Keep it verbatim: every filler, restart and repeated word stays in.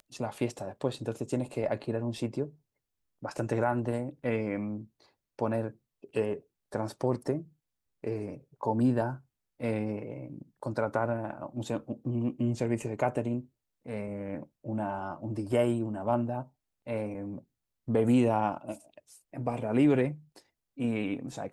es la fiesta después. Entonces tienes que alquilar un sitio bastante grande, eh, poner eh, transporte, eh, comida, eh, contratar un, un, un servicio de catering, eh, una, un D J, una banda, eh, bebida en barra libre. Y, o sea,